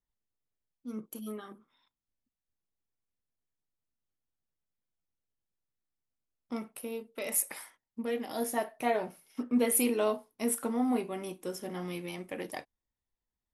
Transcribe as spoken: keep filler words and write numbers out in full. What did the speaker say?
Entiendo. Ok, pues bueno, o sea, claro, decirlo es como muy bonito, suena muy bien, pero ya